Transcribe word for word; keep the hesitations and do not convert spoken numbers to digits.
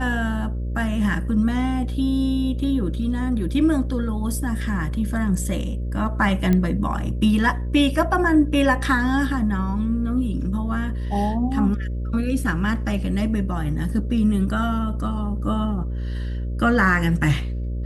เอ่อไปหาคุณแม่ที่ที่อยู่ที่นั่นอยู่ที่เมืองตูลูสนะคะที่ฝรั่งเศสก็ไปกันบ่อยๆปีละปีก็ประมาณปีละครั้งอะค่ะน้องน้องหญิงเพราะว่าอ๋อทำงานก็ไม่ได้สามารถไปกันได้บ่อยๆนะคือปีหนึ่งก็ก็ก็ก็ลากันไป